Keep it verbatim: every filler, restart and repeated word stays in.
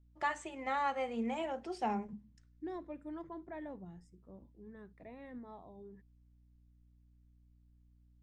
casi nada de dinero, tú sabes. No, porque uno compra lo básico, una crema o un